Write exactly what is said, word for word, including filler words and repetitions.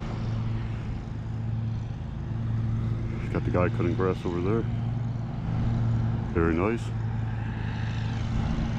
Got the guy cutting grass over there. Very nice.